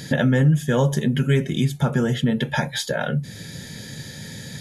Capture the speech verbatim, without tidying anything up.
Amin failed to integrate the East population into Pakistan.